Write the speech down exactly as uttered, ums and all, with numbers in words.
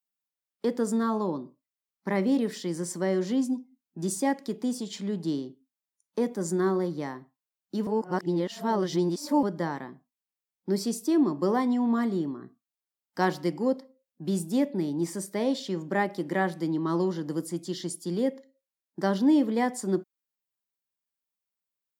Это знал он, проверивший за свою жизнь десятки тысяч людей. Это знала я. Его огнешвала женисова дара. Но система была неумолима. Каждый год бездетные, не состоящие в браке граждане моложе двадцати шести лет должны являться на